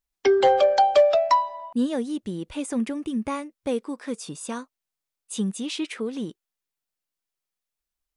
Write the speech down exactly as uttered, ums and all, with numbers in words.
您有一笔配送中订单被顾客取消，请及时处理。